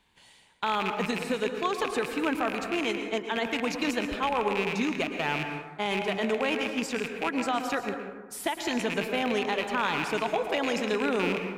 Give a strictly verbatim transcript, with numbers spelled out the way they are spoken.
Um, so the close-ups are few and far between, and, and, and I think which gives them power when you do get them, and, and the way that he sort of cordons off certain sections of the family at a time. So the whole family's in the room,